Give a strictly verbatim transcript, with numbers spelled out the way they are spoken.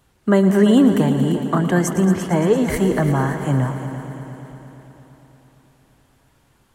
Mae'n flin gen i, ond does dim lle i chi yma heno.